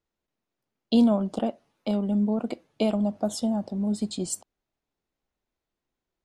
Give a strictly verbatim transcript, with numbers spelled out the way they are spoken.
Inoltre, Eulenburg era un appassionato musicista.